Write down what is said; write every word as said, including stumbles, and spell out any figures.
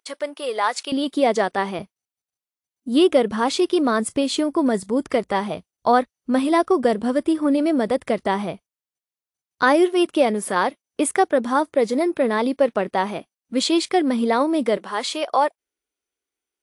लचीलापन के इलाज के लिए किया जाता है। ये गर्भाशय की मांसपेशियों को मजबूत करता है और महिला को गर्भवती होने में मदद करता है। आयुर्वेद के अनुसार इसका प्रभाव प्रजनन प्रणाली पर पड़ता है, विशेषकर महिलाओं में गर्भाशय और